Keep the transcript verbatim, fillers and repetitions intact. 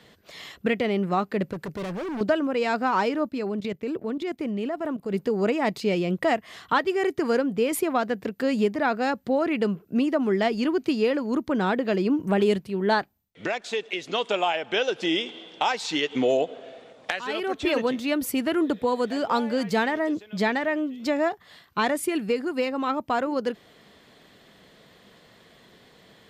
பிரிட்டனின் வாக்கெடுப்புக்கு பிறகு முதல் முறையாக ஐரோப்பிய ஒன்றியத்தில் ஒன்றியத்தின் நிலவரம் குறித்து உரையாற்றிய யங்கர் அதிகரித்து வரும் தேசியவாதத்திற்கு எதிராக போரிடும் மீதமுள்ள இருபத்தி ஏழு உறுப்பு நாடுகளையும் வலியுறுத்தியுள்ளார். Brexit is not a liability. I see it more as an ஐரோப்பிய ஒன்றியம் சிதறுண்டு போவது அங்கு ஜனரஞ்சக அரசியல் வெகு வேகமாக பரவுவதற்கு